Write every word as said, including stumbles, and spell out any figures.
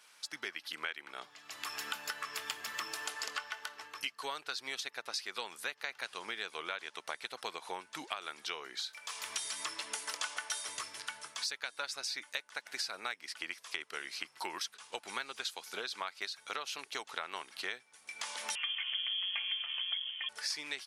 στην παιδική μέριμνα. Η Qantas μείωσε κατά σχεδόν δέκα εκατομμύρια δολάρια το πακέτο αποδοχών του Alan Joyce. Σε κατάσταση έκτακτης ανάγκης κηρύχθηκε η περιοχή Κούρσκ, όπου μένονται σφοδρές μάχες Ρώσων και Ουκρανών και... Συνεχίζει